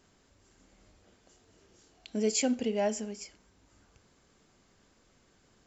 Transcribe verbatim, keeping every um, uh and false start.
зачем привязывать